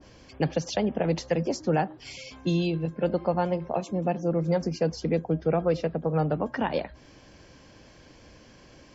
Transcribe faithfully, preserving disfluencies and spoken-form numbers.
na przestrzeni prawie czterdziestu lat i wyprodukowanych w ośmiu bardzo różniących się od siebie kulturowo i światopoglądowo krajach.